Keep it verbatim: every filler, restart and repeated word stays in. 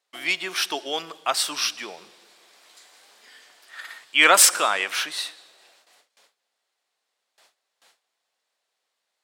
увидев, что он осужден, и раскаявшись,